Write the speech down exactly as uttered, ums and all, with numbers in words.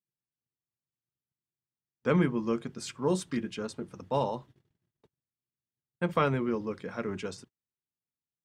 Then we will look at the scroll speed adjustment for the ball. And finally, we will look at how to adjust it.